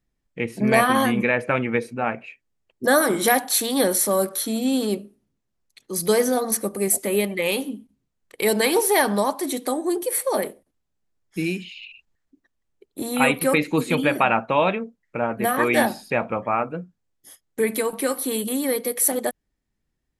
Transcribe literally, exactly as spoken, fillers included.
esse método de Na... ingresso da universidade? Não, já tinha, só que os dois anos que eu prestei Enem, eu nem usei a nota de tão ruim que foi. Ixi. E o Aí que tu eu fez cursinho queria, preparatório para depois nada, ser aprovada. porque o que eu queria eu ia ter que sair da